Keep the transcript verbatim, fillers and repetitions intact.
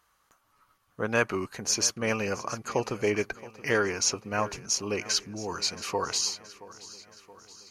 Ranebou consists mainly of uncultivated areas of mountains, lakes, moors and forests.